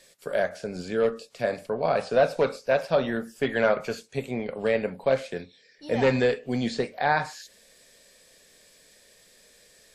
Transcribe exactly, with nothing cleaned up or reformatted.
for x and zero to ten for y. So that's what's that's how you're figuring out, just picking a random question. Yeah. And then the, when you say ask